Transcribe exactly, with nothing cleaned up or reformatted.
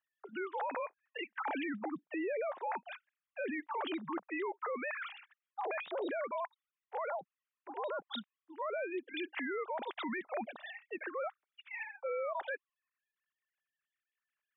Vendre, c'est quand j'ai goûté à la vente. C'est quand j'ai goûté au commerce. Mais sans rien vendre. Voilà. Voilà. Voilà, j'ai pu vendre tous mes comptes. Et puis voilà. Euh, en fait,